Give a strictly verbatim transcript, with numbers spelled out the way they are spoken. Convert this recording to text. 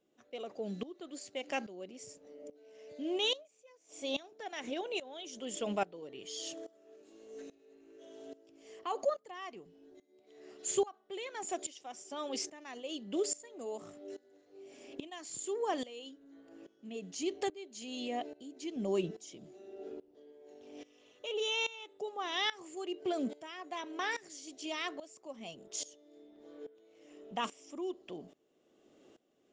pela conduta dos pecadores, nem se assenta nas reuniões dos zombadores. Ao contrário, sua plena satisfação está na lei do Senhor, e na sua lei medita de dia e de noite. Ele é como a árvore plantada à margem de águas correntes. Dá fruto